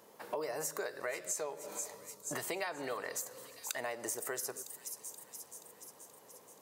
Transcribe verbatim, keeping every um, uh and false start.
Oh yeah, that's good, right? So the thing I've noticed, and I, this is the first